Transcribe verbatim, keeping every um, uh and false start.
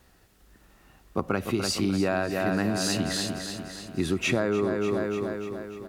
По профессии я финансист. Изучаю